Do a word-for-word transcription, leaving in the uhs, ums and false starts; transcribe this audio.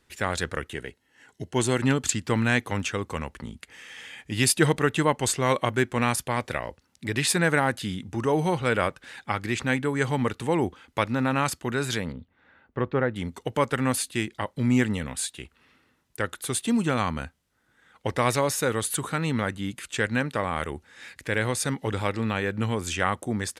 Lichtáře protivy. Upozornil přítomné Končel Konopník. Jistě ho protiva poslal, aby po nás pátral. Když se nevrátí, budou ho hledat a když najdou jeho mrtvolu, padne na nás podezření. Proto radím k opatrnosti a umírněnosti. Tak co s tím uděláme? Otázal se rozcuchaný mladík v černém taláru, kterého jsem odhadl na jednoho z žáků mistra